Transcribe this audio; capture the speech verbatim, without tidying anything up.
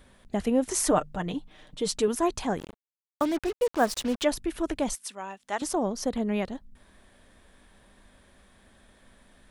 Nothing of the sort, Bunny. Just do as I tell you. Only bring your gloves to me just before the guests arrive. That is all, said Henrietta.